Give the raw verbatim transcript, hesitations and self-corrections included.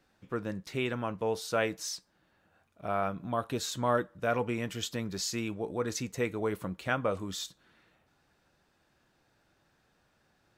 than Tatum on both sites. Uh, Marcus Smart, that'll be interesting to see. What, what does he take away from Kemba, who's